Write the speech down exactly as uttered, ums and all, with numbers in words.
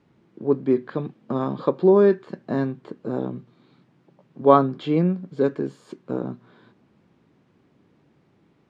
would be uh, haploid, and um, one gene that is uh,